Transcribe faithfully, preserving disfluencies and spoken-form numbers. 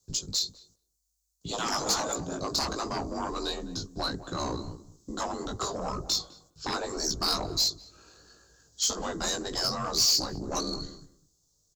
You know, I'm talking, I'm talking about more of a need, like, um, going to court, fighting these battles. Should we band together as, like, one